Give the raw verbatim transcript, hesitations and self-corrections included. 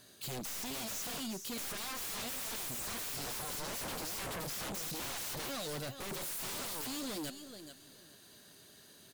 Can't see. Can't see. You can't see. No, the feeling of